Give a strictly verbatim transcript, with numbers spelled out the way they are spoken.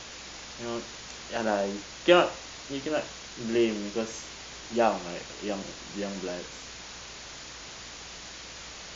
you know, yeah lah, you cannot you cannot blame because young right young young bloods.